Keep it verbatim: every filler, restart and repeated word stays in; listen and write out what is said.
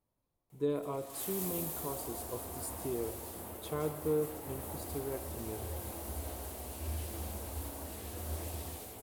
There are two main causes of this tear: childbirth and hysterectomy.